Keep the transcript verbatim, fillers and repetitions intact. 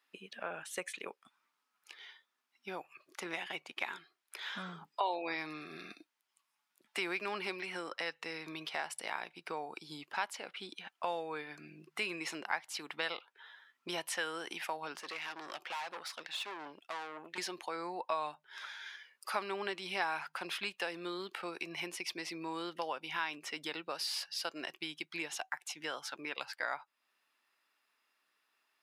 et og sexliv. Jo, det vil jeg rigtig gerne. Mm. Og øhm, det er jo ikke nogen hemmelighed, at øh, min kæreste og jeg, vi går i parterapi, og øh, det er egentlig sådan et aktivt valg, vi har taget i forhold til det her med at pleje vores relation, og ligesom prøve at komme nogle af de her konflikter i møde på en hensigtsmæssig måde, hvor vi har en til at hjælpe os, sådan at vi ikke bliver så aktiveret, som vi ellers gør.